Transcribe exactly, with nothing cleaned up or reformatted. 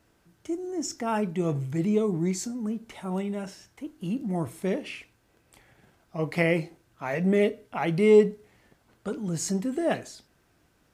Didn't this guy do a video recently telling us to eat more fish? Okay, I admit I did, but listen to this.